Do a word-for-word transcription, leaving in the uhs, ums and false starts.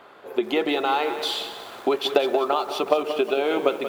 the Gibeonites, which they were not supposed to do, but the